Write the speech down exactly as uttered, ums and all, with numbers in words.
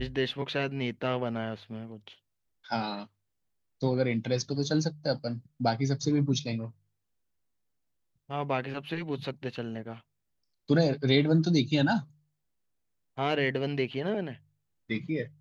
इस देशमुख शायद नेता बना है उसमें कुछ। हाँ, तो अगर इंटरेस्ट हो तो चल सकते हैं अपन, बाकी सबसे भी पूछ लेंगे। हाँ बाकी सबसे भी पूछ सकते चलने का। तूने रेड वन तो देखी है ना? हाँ रेड वन देखी है ना मैंने। देखी है।